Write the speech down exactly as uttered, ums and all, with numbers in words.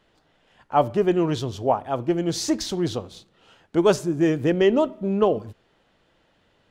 I've given you reasons why. I've given you six reasons. Because they, they may not know